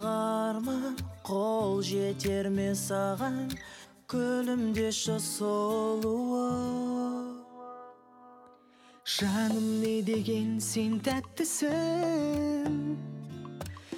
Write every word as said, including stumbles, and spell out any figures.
Арман қол жетер ме саған, күлімдеші сұлуы. Жаным не деген сен тәттісің,